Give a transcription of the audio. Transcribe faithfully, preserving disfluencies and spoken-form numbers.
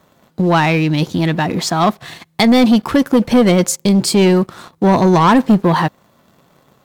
why are you making it about yourself? And then he quickly pivots into, well, a lot of people have